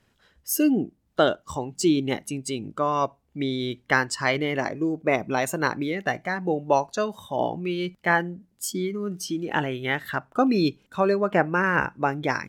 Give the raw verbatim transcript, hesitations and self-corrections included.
ซึ่งเต๋อของจีนเนี่ยจริงๆก็มีการใช้ในหลายรูปแบบหลายลักษณะมีตั้งแต่การบ่งบอกเจ้าของมีการชี้นู่นชี้นี่อะไรอย่างเงี้ยครับก็มีเขาเรียกว่าแกมมาบางอย่าง